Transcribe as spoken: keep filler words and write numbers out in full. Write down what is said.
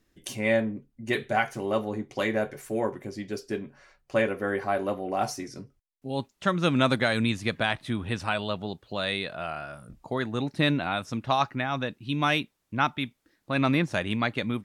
can get back to the level he played at before, because he just didn't play at a very high level last season. Well, in terms of another guy who needs to get back to his high level of play, uh, Corey Littleton, uh, some talk now that he might not be playing on the inside. He might get moved